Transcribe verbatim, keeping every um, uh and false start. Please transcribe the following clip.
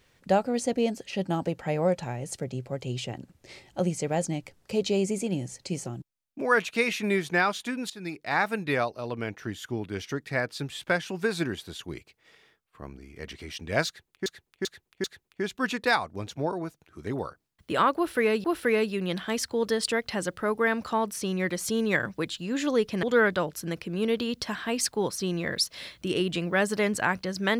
DACA recipients should not be prioritized for deportation. Alicia Resnick, K G A Z Z News, Tucson. More education news now. Students in the Avondale Elementary School District had some special visitors this week. From the education desk, here's, here's, here's, here's Bridget Dowd once more with who they were. The Agua Fria, Agua Fria Union High School District has a program called Senior to Senior, which usually connects older adults in the community to high school seniors. The aging residents act as mentors